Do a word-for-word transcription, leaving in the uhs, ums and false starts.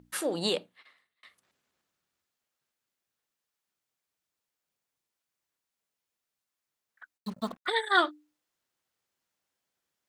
副业。